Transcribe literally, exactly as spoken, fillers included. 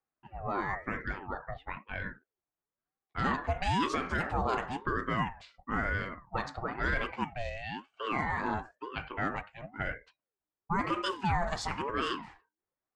Uh, could be something a lot of people don't. Uh, what's going on? It could be fear of the economic impact. Or it could be fear of the second wave.